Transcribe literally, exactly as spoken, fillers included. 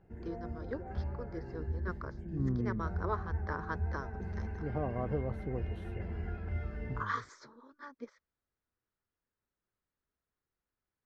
っていう名前よく聞くんですよね。なんかう好きな漫ん。画はハンター、ハンターみたいな。いや、あれはすごいですよ。うん。あ、そうなんです